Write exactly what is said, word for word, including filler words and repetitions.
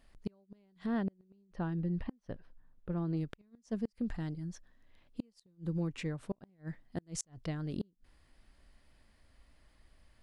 The old man had in the meantime been pensive, but on the appearance of his companions, he assumed a more cheerful air, and they sat down to eat.